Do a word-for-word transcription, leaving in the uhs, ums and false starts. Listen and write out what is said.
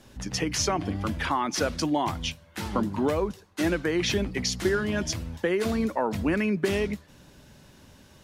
to take something from concept to launch. From growth, innovation, experience, failing, or winning big,